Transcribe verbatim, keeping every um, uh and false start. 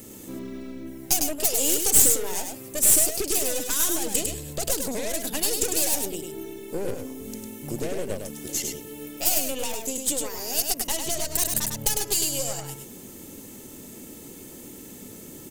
ए मुके ई तो सुनाए तो सेठ जे हाम अगे तो के घोर घणी जुड़ी आली ओ गुदाड़े बात पूछी ए ने लाइती चुआए तो घर जो रखर खत्म थी वियो है।